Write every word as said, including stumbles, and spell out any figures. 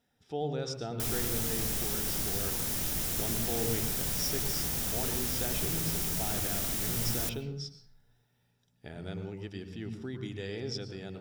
Full list on the radio page for Explore. One full week, that's six morning sessions and five afternoon sessions. And then we'll give you a few freebie days at the end of